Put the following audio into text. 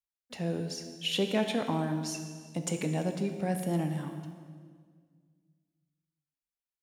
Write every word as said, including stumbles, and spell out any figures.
Toes, shake out your arms, and take another deep breath in and out.